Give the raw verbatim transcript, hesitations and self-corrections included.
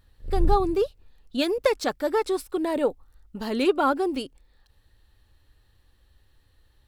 కంగా ఉంది. ఎంత చక్కగా చూస్కున్నారో! భలే బాగుంది.